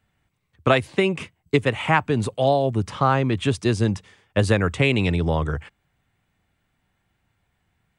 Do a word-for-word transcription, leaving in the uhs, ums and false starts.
But I think if it happens all the time, it just isn't as entertaining any longer.